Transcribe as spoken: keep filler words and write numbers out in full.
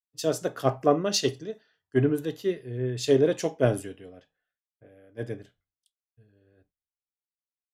içerisinde katlanma şekli günümüzdeki, eee, şeylere çok benziyor diyorlar. Eee, ne denir? Eee